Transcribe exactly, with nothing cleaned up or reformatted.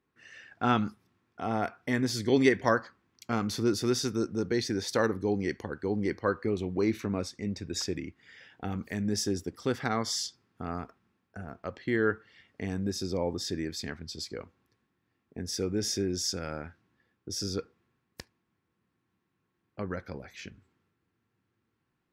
Um, uh, and this is Golden Gate Park. Um, so, th so this is the, the basically the start of Golden Gate Park. Golden Gate Park goes away from us into the city. Um, and this is the Cliff House uh, uh, up here, and this is all the city of San Francisco. And so this is uh, this is a, a recollection.